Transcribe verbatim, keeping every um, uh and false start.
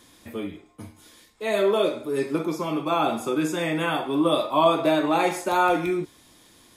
for you. Yeah, look, look what's on the bottom. So this ain't out, but look, all that lifestyle you